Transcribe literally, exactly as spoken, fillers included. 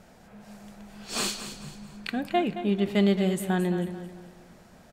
Okay, you defended his son in the